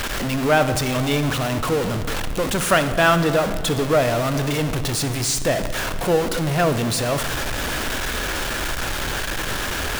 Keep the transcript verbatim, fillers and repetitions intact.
Finding gravity on the incline caught them. Doctor Frank bounded up to the rail under the impetus of his step, caught and held himself,